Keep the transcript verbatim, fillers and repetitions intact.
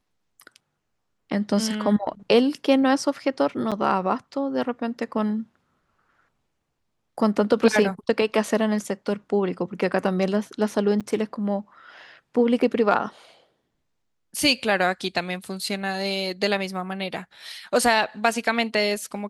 Entonces, Mm, como él que no es objetor no da abasto de repente con, con tanto claro, procedimiento que hay que hacer en el sector público, porque acá también la, la salud en Chile es como pública y privada. sí, claro, aquí también funciona de, de la misma manera. O sea, básicamente es como